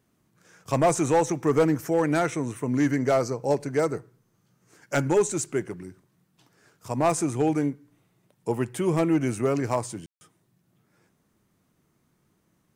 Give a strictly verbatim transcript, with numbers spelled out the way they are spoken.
Hamas is also preventing foreign nationals from leaving Gaza altogether. And most despicably, Hamas is holding over two hundred Israeli hostages.